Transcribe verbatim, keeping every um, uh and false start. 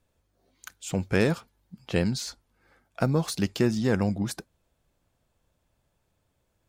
Son père, James, amorce les casiers à langoustes